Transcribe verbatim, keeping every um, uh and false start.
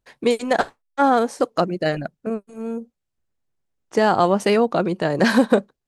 みんな、ああ、そっか、みたいな。うん、じゃあ合わせようか、みたいな。